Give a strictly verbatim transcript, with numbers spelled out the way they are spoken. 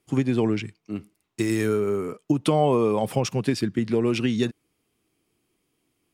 trouver des horlogers. Mmh. Et euh, autant euh, en Franche-Comté, c'est le pays de l'horlogerie, il y a